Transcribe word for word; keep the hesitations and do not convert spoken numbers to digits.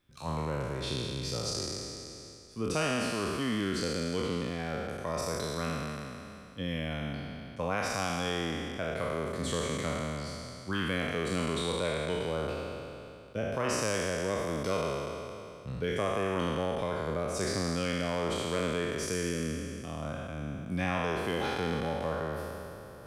on the renovation in East Dusty. So the Titans for a few years have been looking at the prospect of renting, and the last time they had a couple of construction companies revamp those numbers, what that would look like, that price tag had roughly doubled. Mm. They thought they were in the ballpark of about six hundred million dollars to renovate the stadium, uh, and now they feel that they're in the ballpark of